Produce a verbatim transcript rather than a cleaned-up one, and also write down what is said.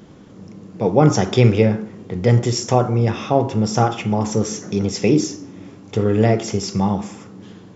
But once I came here, the dentist taught me how to massage muscles in his face to relax his mouth